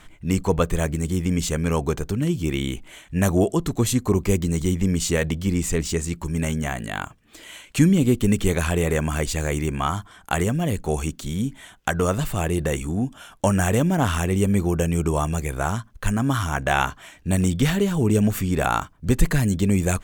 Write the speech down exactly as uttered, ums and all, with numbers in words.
nĩ ikwambatĩra nginyagia ithimi cia mĩrongo ĩtatũ na igĩrĩ, naguo ũtukũ cikũrũke nginyagia ithimi cia digrii Celsius ikũmi na inyanya. Kiumia gĩkĩ nĩ kĩega harĩ arĩa mahaicaga irĩma, arĩa mareka ũhiki, andũ a thabarĩ ndaihu, ona arĩa maraharĩria mĩgũnda nĩ ũndũ wa magetha kana mahanda, na ningĩ harĩ ahũri a mũbira. Mbĩtĩka nyingĩ no ithako